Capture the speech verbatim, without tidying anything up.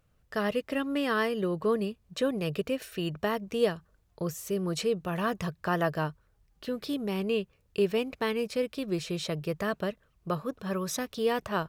कार्यक्रम में आए लोगों ने जो नेगेटिव फीडबैक दिया उससे मुझे बड़ा धक्का लगा क्योंकि मैंने इवैंट मैनेजर की विशेषज्ञता पर बहुत भरोसा किया था।